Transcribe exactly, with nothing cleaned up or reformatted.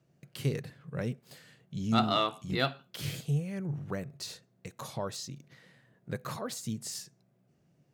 a kid, right? You, Uh-oh. you yep. can rent a car seat. The car seats